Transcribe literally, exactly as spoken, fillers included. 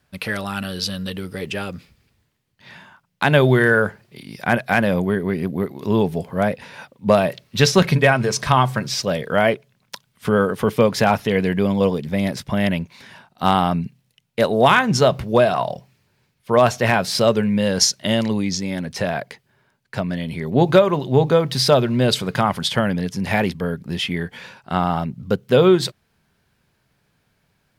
the Carolinas, and they do a great job. I know we're, I, I know we're, we're, we're Louisville, right? But just looking down this conference slate, right? For for folks out there, they're doing a little advanced planning. Um, it lines up well for us to have Southern Miss and Louisiana Tech coming in here. We'll go to we'll go to Southern Miss for the conference tournament. It's in Hattiesburg this year, um, but those